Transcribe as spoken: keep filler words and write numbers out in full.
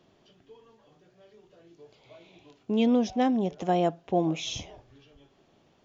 не нужна мне твоя помощь